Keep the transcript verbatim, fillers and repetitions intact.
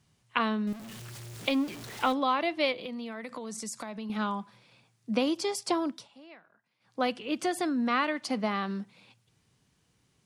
Um, and a lot of it in the article was describing how they just don't care. Like, it doesn't matter to them